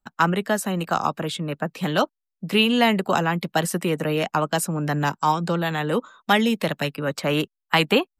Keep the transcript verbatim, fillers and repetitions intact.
America సైనిక operation నేపథ్యంలో గ్రీన్లాండ్కు అలాంటి పరిస్థితి ఎదురయ్యే అవకాశం ఉందన్న ఆందోళనలు మళ్లీ తెరపైకి వచ్చాయి. అయితే